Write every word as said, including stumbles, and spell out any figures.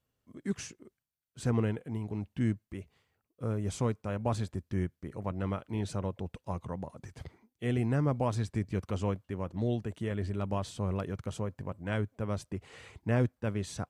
yksi semmoinen niin kuin tyyppi ja soittaja- ja basistityyppi ovat nämä niin sanotut akrobaatit. Eli nämä basistit, jotka soittivat multikielisillä bassoilla, jotka soittivat näyttävästi, näyttävissä